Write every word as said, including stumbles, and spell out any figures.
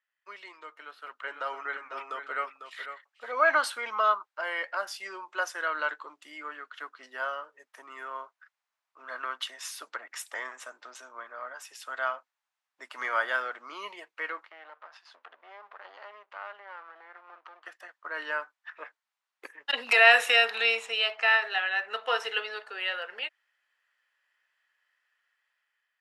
Muy lindo que lo sorprenda a uno el mundo, pero, pero, pero bueno, Swilma, eh, ha sido un placer hablar contigo. Yo creo que ya he tenido una noche súper extensa, entonces bueno, ahora sí es hora de que me vaya a dormir y espero que la pases súper bien por allá en Italia. Me alegro un montón que estés por allá. Gracias, Luis. Y acá, la verdad, no puedo decir lo mismo que voy a ir a dormir.